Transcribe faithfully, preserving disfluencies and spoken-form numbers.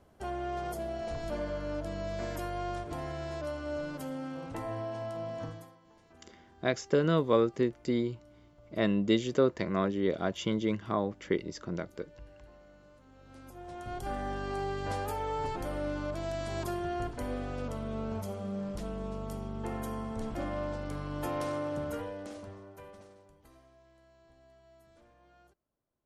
External volatility and digital technology are changing how trade is conducted.